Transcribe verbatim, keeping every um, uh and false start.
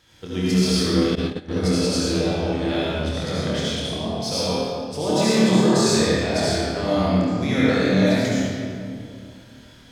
that leads us through it, brings us to all we have as transformation as well. So, so let's use those words today, Pastor. Um, we are in